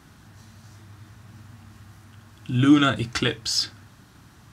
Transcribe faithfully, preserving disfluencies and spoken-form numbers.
Lunar eclipse.